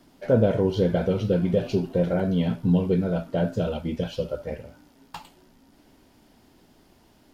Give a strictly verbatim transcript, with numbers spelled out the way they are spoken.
Es tracta de rosegadors de vida subterrània molt ben adaptats a la vida sota terra.